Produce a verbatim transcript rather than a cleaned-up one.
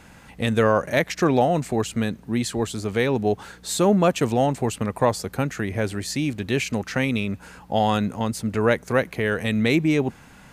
And there are extra law enforcement resources available. So much of law enforcement across the country has received additional training on, on some direct threat care and may be able